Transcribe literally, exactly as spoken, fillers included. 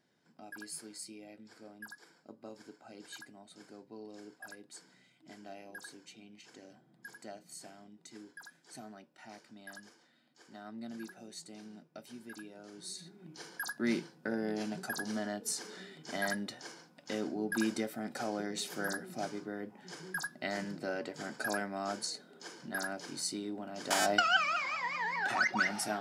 Obviously, see, I'm going above the pipes. You can also go below the pipes. And I also changed the death sound to sound like Pac-Man. Now I'm going to be posting a few videos re er, in a couple minutes, and it will be different colors for Flappy Bird and the different color mods. Now if you see when I die, Pac-Man sound.